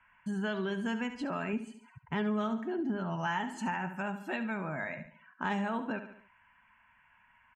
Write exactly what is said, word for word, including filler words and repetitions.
This is Elizabeth Joyce, and welcome to the last half of February. I hope it